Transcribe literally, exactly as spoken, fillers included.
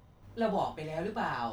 เราบอกไปแล้วหรือเปล่า